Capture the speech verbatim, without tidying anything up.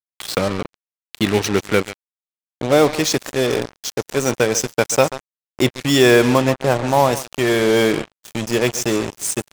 tout ça, là, qui longe le fleuve. Ouais, ok, je serais très, je serais très intéressé de faire ça. Et puis, euh, monétairement, est-ce que tu dirais que c'est, c'est